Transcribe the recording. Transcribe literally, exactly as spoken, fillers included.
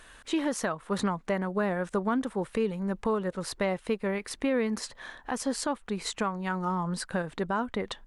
She herself was not then aware of the wonderful feeling the poor little spare figure experienced as her softly strong young arms curved about it.